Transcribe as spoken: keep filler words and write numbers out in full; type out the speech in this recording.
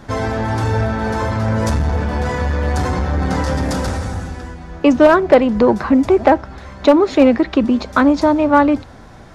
इस दौरान करीब दो घंटे तक जम्मू श्रीनगर के बीच आने जाने वाले